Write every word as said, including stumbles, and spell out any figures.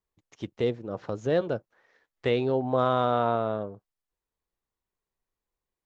que teve na Fazenda, tem uma